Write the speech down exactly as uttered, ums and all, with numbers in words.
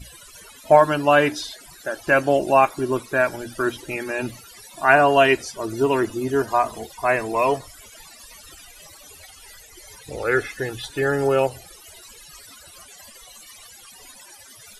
Harman lights, that deadbolt lock we looked at when we first came in. Aisle lights, auxiliary heater, hot, high and low. Little Airstream steering wheel.